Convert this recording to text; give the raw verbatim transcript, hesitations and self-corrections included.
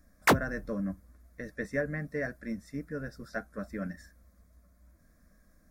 fuera de tono, especialmente al principio de sus actuaciones.